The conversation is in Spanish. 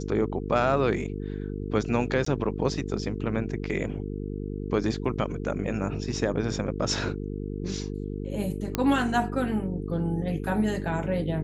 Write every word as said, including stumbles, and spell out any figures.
estoy ocupado y pues nunca es a propósito, simplemente que, pues discúlpame también, así sea, a veces se me pasa. Este, ¿cómo andás con, con el cambio de carrera?